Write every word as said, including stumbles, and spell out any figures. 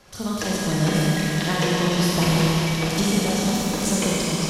quatre-vingt-treize point neuf, Radio Campus Paris, dix-sept heures trente, cinq heures trente.